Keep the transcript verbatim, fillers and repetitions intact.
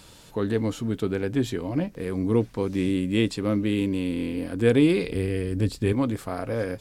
Cogliamo subito delle adesioni e un gruppo di dieci bambini aderì e decidemmo di fare